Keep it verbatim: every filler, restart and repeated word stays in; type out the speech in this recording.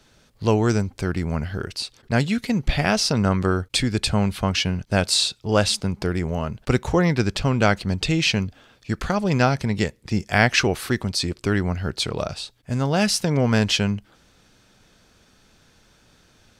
lower than thirty-one hertz. Now you can pass a number to the tone function that's less than thirty-one, but according to the tone documentation, you're probably not going to get the actual frequency of thirty-one hertz or less. And the last thing we'll mention